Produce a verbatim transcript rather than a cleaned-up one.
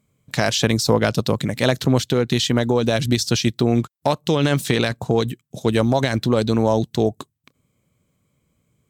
carsharing szolgáltató, akinek elektromos töltési megoldást biztosítunk. Attól nem félek, hogy, hogy a magántulajdonú autók